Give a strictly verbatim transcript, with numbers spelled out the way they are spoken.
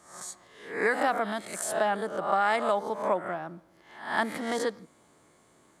your government expanded the Buy Local program and committed